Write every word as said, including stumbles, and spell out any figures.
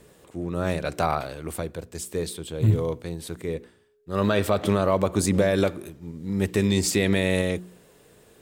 uno è in realtà lo fai per te stesso, cioè io penso che non ho mai fatto una roba così bella mettendo insieme